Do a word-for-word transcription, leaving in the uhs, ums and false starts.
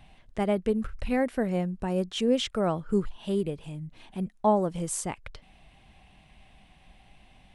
that had been prepared for him by a Jewish girl who hated him and all of his sect.